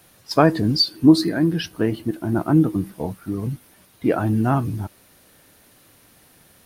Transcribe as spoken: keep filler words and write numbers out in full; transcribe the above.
Zweitens muss sie ein Gespräch mit einer anderen Frau führen, die einen Namen hat.